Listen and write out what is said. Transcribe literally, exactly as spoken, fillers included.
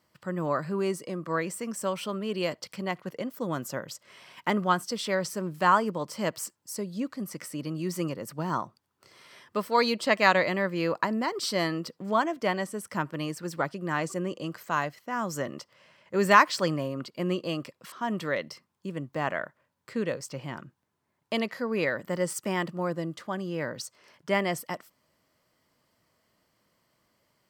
entrepreneur who is embracing social media to connect with influencers and wants to share some valuable tips so you can succeed in using it as well. Before you check out our interview, I mentioned one of Dennis's companies was recognized in the Inc five thousand. It was actually named in the Inc one hundred. Even better. Kudos to him. In a career that has spanned more than twenty years, Dennis at